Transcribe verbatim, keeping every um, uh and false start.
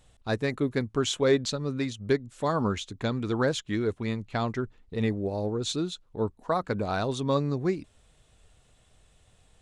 I think we can persuade some of these big farmers to come to the rescue if we encounter any walruses or crocodiles among the wheat.